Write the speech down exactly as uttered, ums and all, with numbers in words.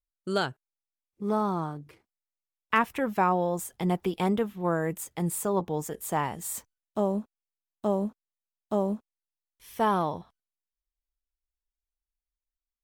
L. Log. After vowels and at the end of words and syllables it says O, O, O. Fell.